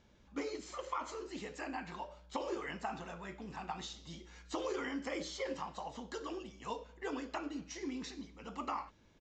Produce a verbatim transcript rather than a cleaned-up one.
每次发生这些灾难之后，总有人站出来为共产党洗地，总有人在现场找出各种理由，认为当地居民是你们的不当。